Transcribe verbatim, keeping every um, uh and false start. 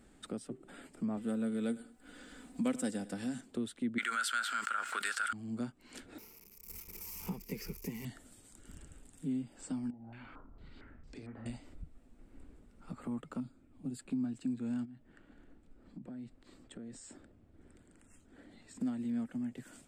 उसका सब फिर मुआवजा अलग अलग बढ़ता जाता है, तो उसकी वीडियो मैं इसमें इसमें पर आपको देता रहूँगा। आप देख सकते हैं ये सामने पेड़ है अखरोट का, और इसकी मल्चिंग जो है हमें बाई चॉइस इस नाली में ऑटोमेटिक